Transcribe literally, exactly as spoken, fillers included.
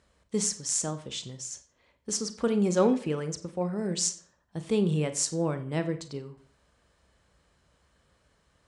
This was selfishness. This was putting his own feelings before hers, a thing he had sworn never to do.